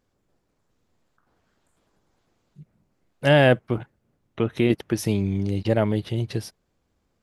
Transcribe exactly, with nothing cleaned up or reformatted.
É, por- porque, tipo assim, geralmente a gente